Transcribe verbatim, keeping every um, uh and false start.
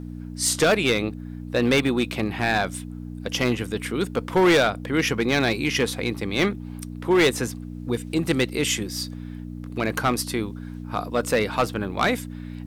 studying, then maybe we can have a change of the truth. But Puria, Pirusha B'nyana Ishas Ha'intimim, Puria, it says with intimate issues when it comes to, uh, let's say, husband and wife.